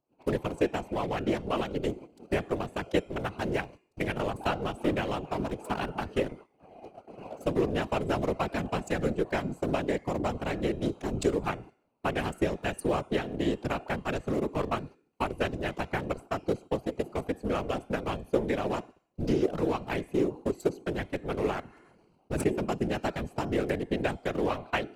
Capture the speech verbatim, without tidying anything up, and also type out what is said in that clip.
Universitas Muhammadiyah malam ini, pihak rumah sakit menahannya dengan alasan masih dalam pemeriksaan akhir. Sebelumnya, Farza merupakan pasien rujukan sebagai korban tragedi Kanjuruhan. Pada hasil tes swab yang diterapkan pada seluruh korban, Farza dinyatakan berstatus positif covid sembilan belas dan langsung dirawat di ruang I C U khusus penyakit menular. Meski sempat dinyatakan stabil dan dipindah ke ruang I